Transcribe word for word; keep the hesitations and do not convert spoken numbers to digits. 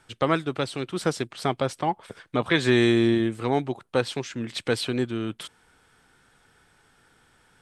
J'ai pas mal de passions et tout, ça c'est plus un passe-temps. Mais après, j'ai vraiment beaucoup de passions, je suis multipassionné de tout.